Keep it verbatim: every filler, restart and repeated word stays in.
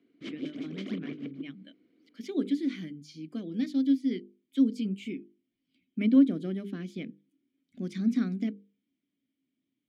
觉得房间是蛮明亮的。可是我就是很奇怪，我那时候就是住进去没多久之后就发现，我常常在